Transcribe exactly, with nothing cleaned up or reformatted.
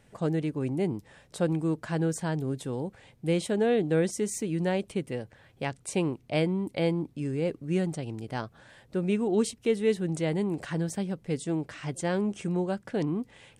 거느리고 있는 전국 간호사 노조 내셔널 널시스 유나이티드, 약칭 엔 엔 유의 위원장입니다. 또 미국 오십 개 주에 존재하는 간호사 협회 중 가장 규모가 큰